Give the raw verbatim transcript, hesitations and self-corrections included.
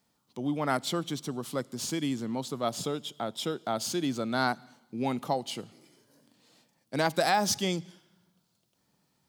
But we want our churches to reflect the cities, and most of our church, our church, our cities are not one culture. And after asking